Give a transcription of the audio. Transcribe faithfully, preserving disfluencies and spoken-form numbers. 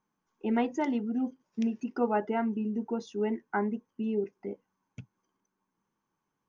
Emaitza liburu mitiko batean bilduko zuen handik bi urtera.